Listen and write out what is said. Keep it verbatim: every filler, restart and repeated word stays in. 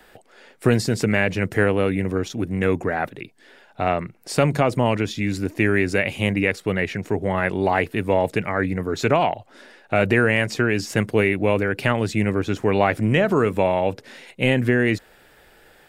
For instance, imagine a parallel universe with no gravity. Um, some cosmologists use the theory as a handy explanation for why life evolved in our universe at all. Uh, their answer is simply, well, there are countless universes where life never evolved, and various